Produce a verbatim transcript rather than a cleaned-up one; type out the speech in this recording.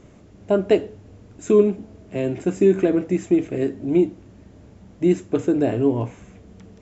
Tan Teck Soon and Cecil Clementi Smith has meet this person that I know of